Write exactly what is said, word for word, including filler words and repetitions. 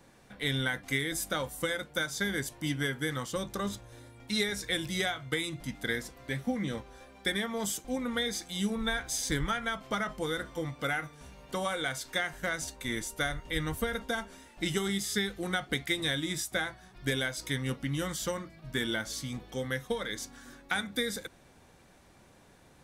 en la que esta oferta se despide de nosotros y es el día veintitrés de junio. Tenemos un mes y una semana para poder comprar todas las cajas que están en oferta y yo hice una pequeña lista de las que en mi opinión son de las cinco mejores. Antes